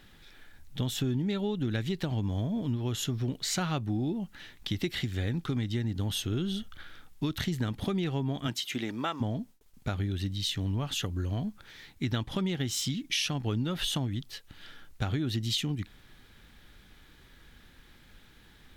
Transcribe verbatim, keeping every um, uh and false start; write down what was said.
Dans ce numéro de La vie est un roman, nous recevons Sarah Bourg, qui est écrivaine, comédienne et danseuse, autrice d'un premier roman intitulé Maman, paru aux éditions Noir sur Blanc, et d'un premier récit, Chambre neuf cent huit, paru aux éditions du